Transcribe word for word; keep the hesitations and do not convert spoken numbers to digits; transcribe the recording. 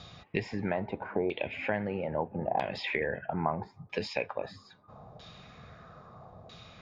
This is meant to create a friendly and open atmosphere amongst the cyclists.